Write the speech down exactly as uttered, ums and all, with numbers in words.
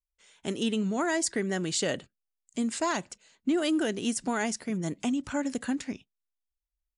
and eating more ice cream than we should. In fact, New England eats more ice cream than any part of the country.